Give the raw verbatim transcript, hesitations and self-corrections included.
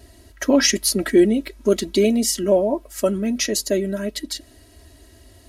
Torschützenkönig wurde Denis Law von Manchester United.